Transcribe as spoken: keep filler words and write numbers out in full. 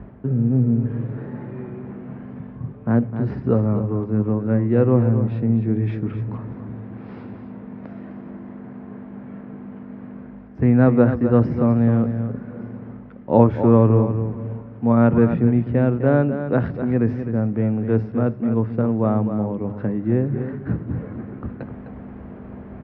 من دوست دارم روز رقیه رو همیشه اینجوری شروع کنم. زینب وقتی داستان عاشورا رو معرفی میکردن، وقتی میرسیدن به این قسمت میگفتن و اما رقیه